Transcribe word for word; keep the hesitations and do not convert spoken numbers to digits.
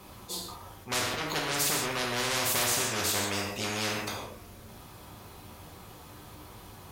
marcó el comienzo de una nueva fase de sometimiento.